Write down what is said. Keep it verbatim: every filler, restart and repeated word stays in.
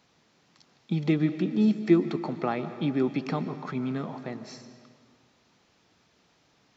If they repeatedly fail to comply, it will become a criminal offence.